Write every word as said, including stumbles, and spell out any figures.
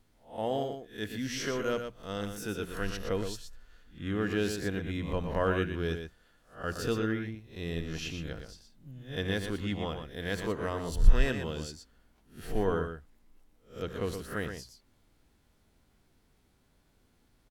all if you showed up onto the French coast, you were just going to be bombarded with artillery and machine guns. And that's what he wanted. And that's what Rommel's plan was for the coast of France.